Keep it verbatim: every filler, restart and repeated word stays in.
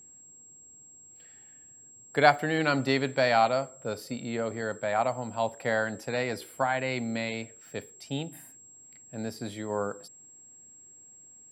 Good afternoon, I'm David Bayada, the C E O here at Bayada Home Healthcare, and today is Friday, May fifteenth, and this is your